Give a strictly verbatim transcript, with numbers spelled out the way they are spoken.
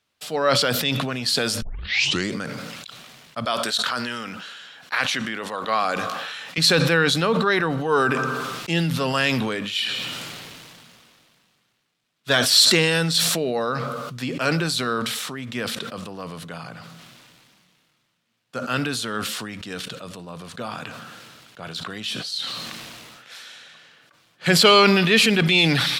for us, I think, when he says the statement about this kanun attribute of our God. He said, there is no greater word in the language that stands for the undeserved free gift of the love of God. The undeserved free gift of the love of God. God is gracious. And so in addition to being